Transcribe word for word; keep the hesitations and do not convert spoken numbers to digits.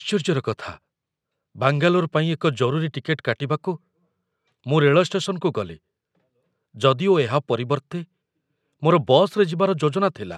ଆଶ୍ଚର୍ଯ୍ୟର କଥା, ବାଙ୍ଗାଲୋର ପାଇଁ ଏକ ଜରୁରୀ ଟିକେଟ୍ କାଟିବାକୁ ମୁଁ ରେଳ ଷ୍ଟେସନକୁ ଗଲି, ଯଦିଓ ଏହା ପରିବର୍ତ୍ତେ ମୋର ବସ୍‌ରେ ଯିବାର ଯୋଜନା ଥିଲା।